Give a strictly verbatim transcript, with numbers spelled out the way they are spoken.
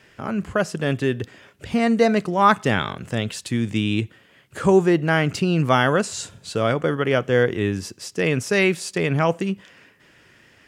unprecedented pandemic lockdown thanks to the covid nineteen virus. So I hope everybody out there is staying safe, staying healthy.